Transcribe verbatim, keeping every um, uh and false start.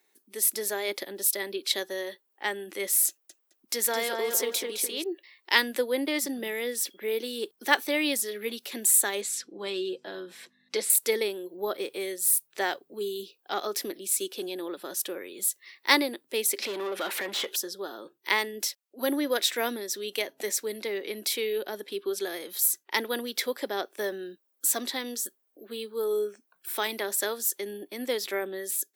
this desire to understand each other, and this desire, desire also, also to be seen. And the windows and mirrors really, that theory is a really concise way of distilling what it is that we are ultimately seeking in all of our stories, and in basically in all of our friendships as well. And when we watch dramas, we get this window into other people's lives, and when we talk about them, sometimes we will find ourselves in, in those dramas